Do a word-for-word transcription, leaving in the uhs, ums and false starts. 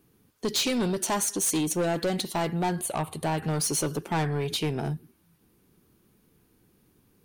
The tumor metastases were identified months after diagnosis of the primary tumor.